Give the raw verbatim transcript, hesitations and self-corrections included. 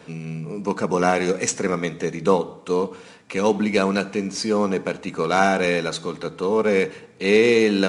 un vocabolario estremamente ridotto che obbliga un'attenzione particolare l'ascoltatore e il